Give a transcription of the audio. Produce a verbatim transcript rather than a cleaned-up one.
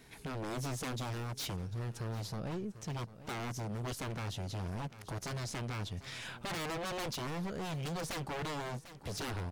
那每一次上去他请，他他会说，哎、欸，这个大儿子能够上大学就好，哎，果真的上大学。后来呢，慢慢请，他说，哎、欸，能够上国立比较好，